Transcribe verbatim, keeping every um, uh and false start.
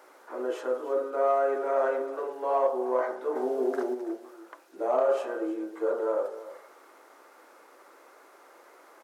ونشهد أن لا إله إلا الله وحده لا شريك له